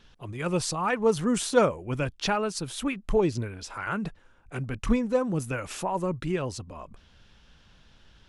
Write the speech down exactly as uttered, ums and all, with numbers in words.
On the other side was Rousseau, with a chalice of sweet poison in his hand, and between them was their father Beelzebub.